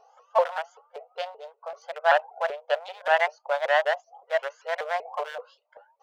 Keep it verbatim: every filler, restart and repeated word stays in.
formas se pretenden conservar cuarenta mil varas cuadradas de reserva ecológica.